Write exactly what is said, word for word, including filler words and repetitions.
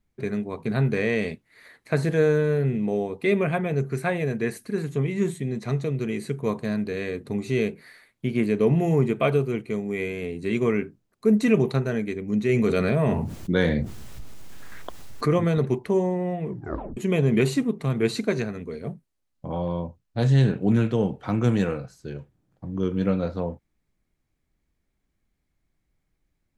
되는 것 같긴 한데, 사실은 뭐 게임을 하면은 그 사이에는 내 스트레스를 좀 잊을 수 있는 장점들이 있을 것 같긴 한데, 동시에 이게 이제 너무 이제 빠져들 경우에 이제 이걸 끊지를 못한다는 게 이제 문제인 거잖아요. 네. 그러면은 보통 요즘에는 몇 시부터 한 몇 시까지 하는 거예요? 어, 사실 오늘도 방금 일어났어요. 방금 일어나서